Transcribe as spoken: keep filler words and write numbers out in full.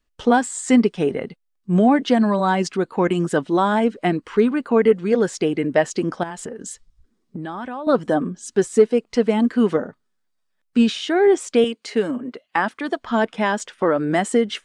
plus syndicated, more generalized recordings of live and pre-recorded real estate investing classes, not all of them specific to Vancouver. Be sure to stay tuned after the podcast for a message